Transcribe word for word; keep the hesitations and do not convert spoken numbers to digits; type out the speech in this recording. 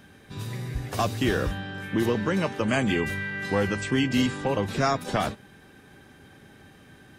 Up here, we will bring up the menu, where the three D photo CapCut.